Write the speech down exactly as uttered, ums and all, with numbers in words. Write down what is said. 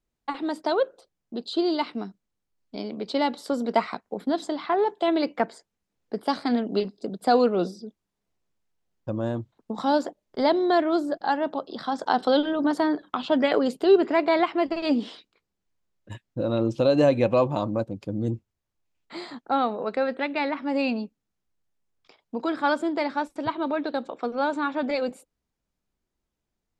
لحمه استوت بتشيل اللحمه، يعني بتشيلها بالصوص بتاعها، وفي نفس الحله بتعمل الكبسه، بتسخن بت- بتسوي الرز. تمام. وخلاص، لما الرز قرب خلاص فاضل له مثلا عشر دقايق ويستوي، بترجع اللحمه تاني. انا الطريقه دي هجربها عامه، كملي. اه، وكانت بترجع اللحمه تاني. بكون خلاص انت اللي خلصت اللحمه برضو، كان فاضل لها مثلا عشر دقايق وتستوي.